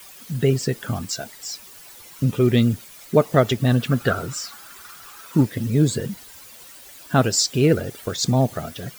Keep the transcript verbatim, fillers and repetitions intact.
basic concepts, including what project management does, who can use it, how to scale it for small projects,